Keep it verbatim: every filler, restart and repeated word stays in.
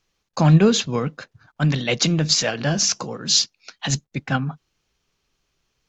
Kondo's work on the "Legend of Zelda" scores has become